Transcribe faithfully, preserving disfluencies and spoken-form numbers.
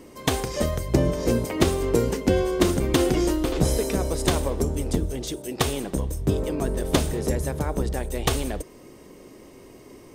It's the copper stopper, rootin', tootin', shootin' cannibal, eating motherfuckers as if I was Doctor Hannibal.